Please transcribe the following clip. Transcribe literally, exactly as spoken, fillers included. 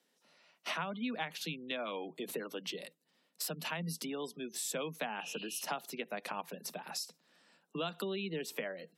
How do you actually know if they're legit? Sometimes deals move so fast that it's tough to get that confidence fast. Luckily, there's Ferret.